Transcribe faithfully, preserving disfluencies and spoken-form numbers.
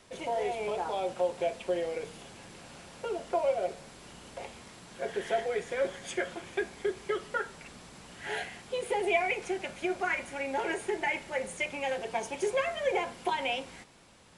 Footlong Colcat trio. At the Subway sandwich shop in New York. He says he already took a few bites when he noticed the knife blade sticking out of the crust, which is not really that funny.